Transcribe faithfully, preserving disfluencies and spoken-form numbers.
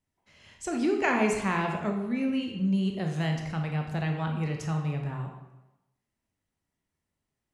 So, you guys have a really neat event coming up that I want you to tell me about.